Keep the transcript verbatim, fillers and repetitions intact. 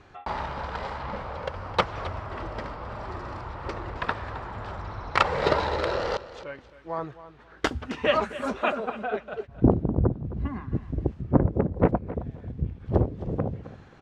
Two, one. Yes! hmm.